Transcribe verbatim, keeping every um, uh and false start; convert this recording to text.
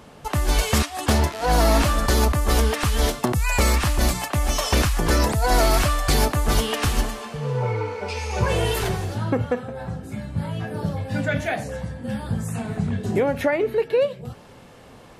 You want to try chest? You want to train, Flicky?